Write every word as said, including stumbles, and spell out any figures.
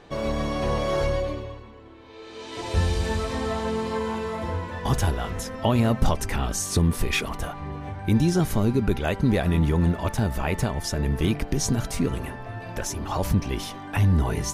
Otterland, euer Podcast zum Fischotter. In dieser Folge begleiten wir einen jungen Otter weiter auf seinem Weg bis nach Thüringen, das ihm hoffentlich ein neues